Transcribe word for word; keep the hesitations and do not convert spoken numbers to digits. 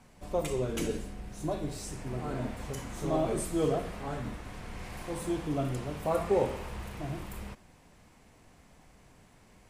Dolayı sumak ekşisi kullanıyorlar. Sumağı ıslıyorlar. Aynen. O suyu kullanıyorlar. Farkı o. Hı hı.